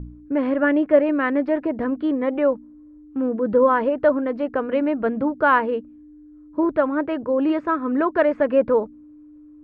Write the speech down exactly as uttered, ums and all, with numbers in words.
महिरबानी करे मैनेजर खे धमकी न ॾियो। मूं ॿुधो आहे त हुन जे कमरे में बंदूक आहे। हू तव्हां ते गोलीअ सां हमिलो करे सघे थो।